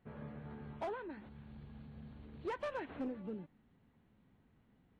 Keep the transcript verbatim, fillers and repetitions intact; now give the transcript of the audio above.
Olamaz! Yapamazsınız bunu!